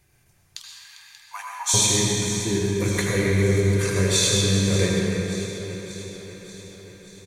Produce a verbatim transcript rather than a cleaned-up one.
Mae'n bosib bydd y ceir yn dechrau symud ar ein